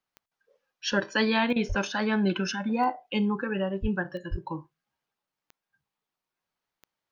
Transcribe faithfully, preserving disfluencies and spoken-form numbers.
Sortzaileari zor zaion dirusaria ez nuke berarekin partekatuko.